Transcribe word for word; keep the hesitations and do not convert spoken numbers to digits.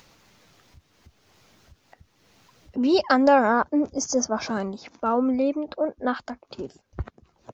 Wie andere Arten ist es wahrscheinlich baumlebend und nachtaktiv.